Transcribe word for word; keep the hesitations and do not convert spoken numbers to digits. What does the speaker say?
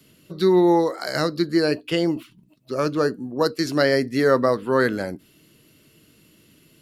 Do how do did I came? How do I? What is my idea about Royal Land?